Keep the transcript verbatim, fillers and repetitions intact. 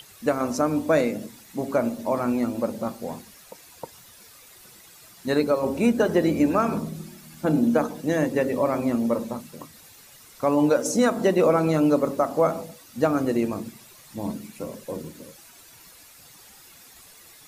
jangan sampai bukan orang yang bertakwa. Jadi kalau kita jadi imam, hendaknya jadi orang yang bertakwa. Kalau enggak siap jadi orang yang enggak bertakwa, jangan jadi imam. Masya Allah.